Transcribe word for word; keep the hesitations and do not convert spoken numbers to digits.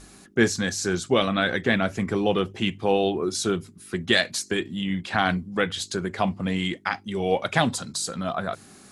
business as well. And I, again, I think a lot of people sort of forget that you can register the company at your accountant's. And I,